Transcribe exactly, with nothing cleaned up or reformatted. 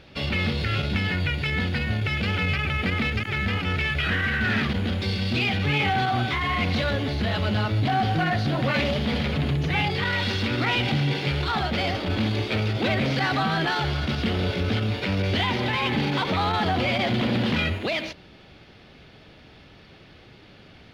Get real action, seven up your personal way. Say nice, great, all of this with seven up. Let's make a part of it with